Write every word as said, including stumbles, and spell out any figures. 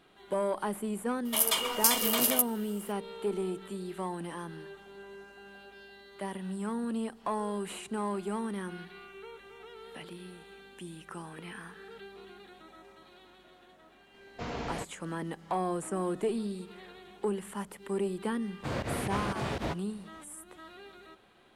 با عزیزان در نیامیزد دل دیوانه ام، در میان آشنایانم ولی بیگانه ام. از چو من آزاده ای الفت بریدن صعب نیست،